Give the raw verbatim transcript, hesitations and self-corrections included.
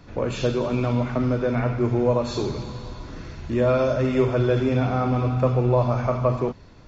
وأشهد أن محمدا عبده ورسوله. يا أيها الذين آمنوا اتقوا الله حق تقاته